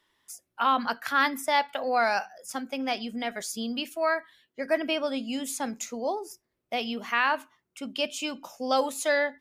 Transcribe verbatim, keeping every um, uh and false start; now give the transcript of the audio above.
um, a concept or a, something that you've never seen before, you're going to be able to use some tools that you have to get you closer